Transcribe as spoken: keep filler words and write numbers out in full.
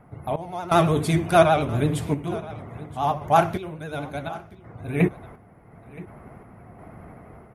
అవమానాలు చీత్కారాలు భరించుకుంటూ ఆ పార్టీలో ఉండేదానికన్నా